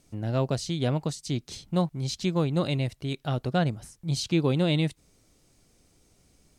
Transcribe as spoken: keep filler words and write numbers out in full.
長岡市山越地域の錦鯉の エヌエフティー アートがあります。錦鯉の エヌエフティー